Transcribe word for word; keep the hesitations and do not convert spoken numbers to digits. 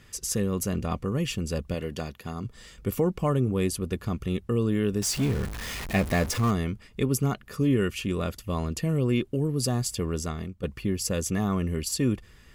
sales and operations at Better dot com before parting ways with the company earlier this year. At that time, it was not clear if she left voluntarily or was asked to resign, but Pierce says now in her suit,